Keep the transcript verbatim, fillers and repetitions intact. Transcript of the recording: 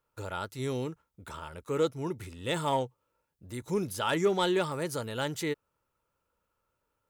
घरांत येवन घाण करत म्हूण भिल्लें हांव, देखून जाळयो मारल्यो हांवें जनेलांचेर.